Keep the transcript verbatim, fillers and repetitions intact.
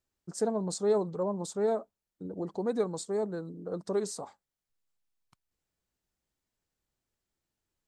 السينما المصريه والدراما المصريه والكوميديا المصريه لل- للطريق الصح.